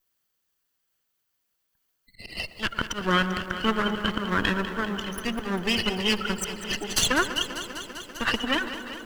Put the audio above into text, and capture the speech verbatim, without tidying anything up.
لا طبعا طبعا طبعا أنا طبعا بستخدم وظيفة اللي هي تخصص الشهر صح كده؟